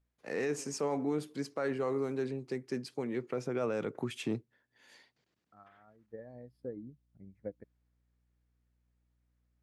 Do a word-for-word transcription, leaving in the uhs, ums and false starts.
Esses são alguns principais jogos onde a gente tem que ter disponível pra essa galera curtir. A ideia é essa aí. A gente vai